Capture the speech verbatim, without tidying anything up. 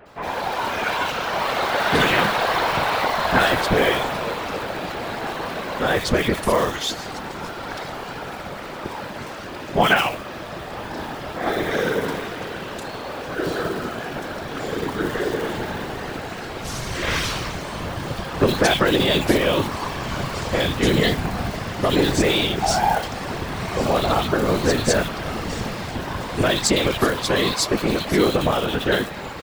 Nice, babe. Nice, make it first. One out. From Pepper in the infield. And Junior from his teams. From one hopper moves into nice game at first base, picking a few of them out of the dirt.